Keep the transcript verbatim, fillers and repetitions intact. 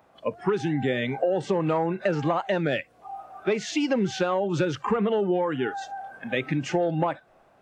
a prison gang also known as La M. They see themselves as criminal warriors, and they control much